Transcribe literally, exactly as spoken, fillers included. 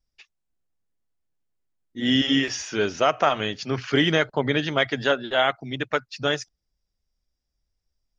Isso, exatamente. No frio, né? Combina demais, que já, já a comida é pra te dar uma